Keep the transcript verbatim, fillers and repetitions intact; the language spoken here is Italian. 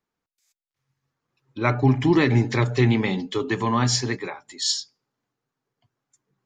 La cultura e l'intrattenimento devono essere gratis.